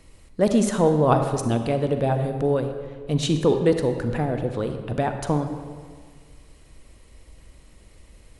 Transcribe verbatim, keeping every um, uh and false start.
Letty's whole life was now gathered about her boy, and she thought little, comparatively, about Tom.